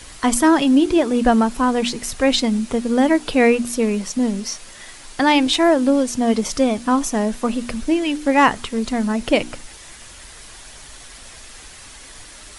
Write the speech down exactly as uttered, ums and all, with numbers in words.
I saw immediately by my father's expression that the letter carried serious news, and I am sure Louis noticed it also, for he completely forgot to return my kick.